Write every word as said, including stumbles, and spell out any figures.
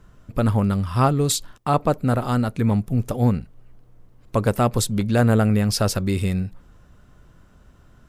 panahon ng halos apat na raan at limampung taon. Pagkatapos bigla na lang niyang sasabihin,